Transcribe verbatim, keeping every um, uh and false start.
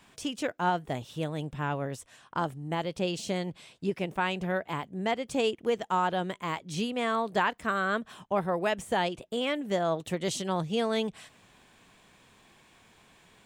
teacher of the healing powers of meditation. You can find her at meditate with autumn at gmail dot com or her website, Anvil Traditional Healing.